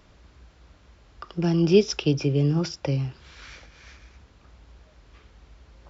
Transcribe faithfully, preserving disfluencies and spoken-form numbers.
бандитские девяностые